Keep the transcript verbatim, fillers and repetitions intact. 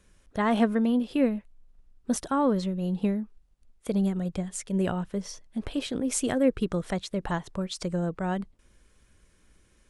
But I have remained here, must always remain here, sitting at my desk in the office and patiently see other people fetch their passports to go abroad.